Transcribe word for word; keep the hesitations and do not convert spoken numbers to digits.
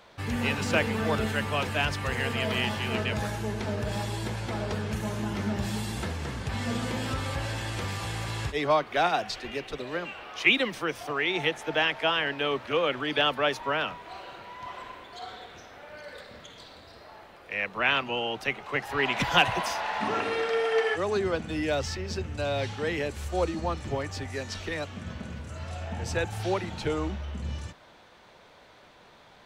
In the second quarter, Rick Claus basketball here in the N B A G League Network. Jayhawk Gods to get to the rim. Cheatham for three, hits the back iron, no good. Rebound Bryce Brown. And Brown will take a quick three, and he got it. Earlier in the uh, season, uh, Gray had forty-one points against Canton. Has had forty-two.